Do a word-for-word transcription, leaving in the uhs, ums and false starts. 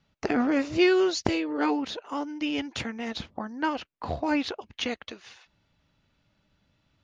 The reviews they wrote on the internet were not quite objective.